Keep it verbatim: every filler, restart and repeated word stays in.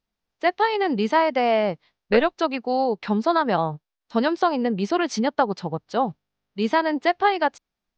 세파이는 리사에 대해 매력적이고 겸손하며 전염성 있는 미소를 지녔다고 적었죠. 리사는 세파이가